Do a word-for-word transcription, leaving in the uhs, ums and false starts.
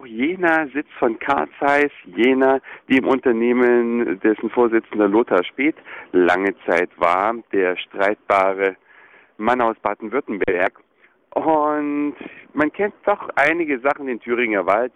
Jena Sitz von Carl Zeiss, Jena, die im Unternehmen dessen Vorsitzender Lothar Späth lange Zeit war, der streitbare Mann aus Baden-Württemberg. Und man kennt doch einige Sachen in Thüringer Wald.